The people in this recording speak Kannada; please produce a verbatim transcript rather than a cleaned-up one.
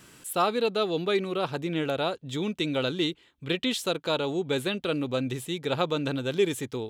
ಸಾವಿರದ ಒಂಬೈನೂರ ಹದಿನೇಳರ ಜೂನ್ ತಿಂಗಳಲ್ಲಿ ಬ್ರಿಟಿಷ್ ಸರ್ಕಾರವು ಬೆಸೆಂಟ್ರನ್ನು ಬಂಧಿಸಿ ಗೃಹಬಂಧನದಲ್ಲಿರಿಸಿತು.